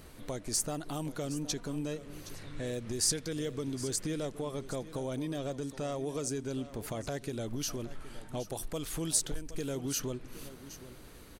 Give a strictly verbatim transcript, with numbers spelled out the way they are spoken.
پاکستان عام قانون چې کوم دی د سیټل یا بندوبستي علاقو هغه قوانین هغه دلته وغځېدل په فاټا کې لاګو شول او په خپل فول سټرنث کې لاګو شول